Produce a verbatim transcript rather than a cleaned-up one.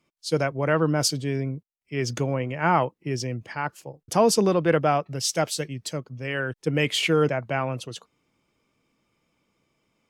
so that whatever messaging is going out is impactful. Tell us a little bit about the steps that you took there to make sure that balance was.